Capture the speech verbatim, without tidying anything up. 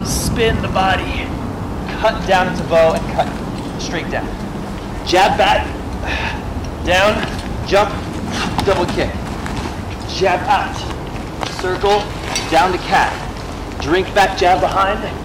spin the body, cut down into bow, and cut straight down. Jab back, down, jump, double kick. Jab out, circle, down to cat. Drink back, jab behind.